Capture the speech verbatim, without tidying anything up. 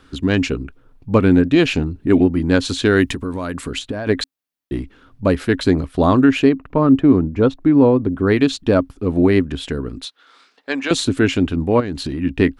as mentioned, but in addition, it will be necessary to provide for static stability by fixing a flounder-shaped pontoon just below the greatest depth of wave disturbance, and just sufficient in buoyancy to take